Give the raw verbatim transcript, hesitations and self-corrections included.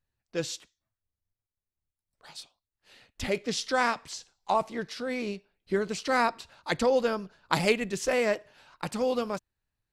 the st- Russell, take the straps off your tree. Here are the straps. I told him, I hated to say it. I told him, I